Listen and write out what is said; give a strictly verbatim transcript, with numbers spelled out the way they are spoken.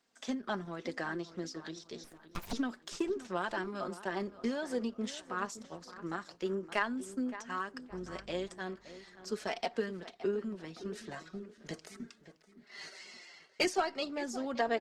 kennt man heute gar nicht mehr so richtig. Als ich noch Kind war, da haben wir uns da einen irrsinnigen Spaß draus gemacht, den ganzen Tag unsere Eltern zu veräppeln mit irgendwelchen flachen Witzen. Ist heute nicht mehr so, dabei